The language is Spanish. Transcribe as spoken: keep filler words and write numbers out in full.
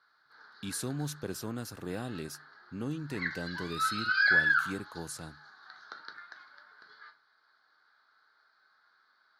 Y somos personas reales, no intentando decir cualquier cosa.